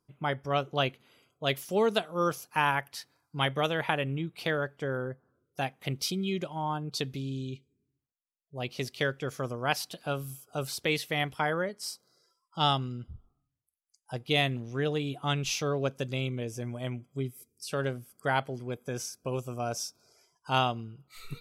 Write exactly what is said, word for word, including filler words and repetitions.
my brother, like, like for the Earth Act, my brother had a new character that continued on to be like his character for the rest of, of Space Vampirates. Um, again, really unsure what the name is, and, and we've sort of grappled with this, both of us. Um,